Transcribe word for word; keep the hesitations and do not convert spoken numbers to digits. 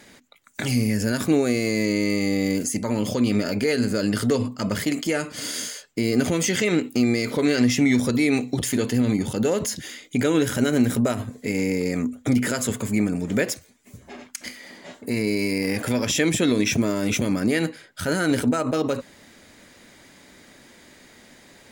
אז אנחנו סיפרנו על חוני המעגל ועל נכדו אבא חילקיה. אנחנו ממשיכים עם כל מיני אנשים מיוחדים ותפילותיהם המיוחדות. הגענו לחנן הנחבא לקראת סוף כ"ג עמוד ב'. כבר השם שלו נשמע, נשמע מעניין. חנן הנחבא בר בת